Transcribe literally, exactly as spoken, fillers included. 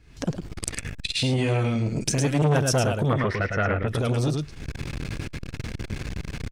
Da, da. Și uh, să revenim la țară. Cum a fost la țară? Pentru că am văzut